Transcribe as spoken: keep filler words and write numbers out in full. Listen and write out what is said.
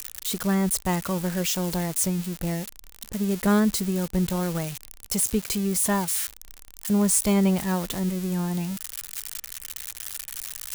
She glanced back over her shoulder at Saint Hubert, but he had gone to the open doorway to speak to Youssef and was standing out under the awning.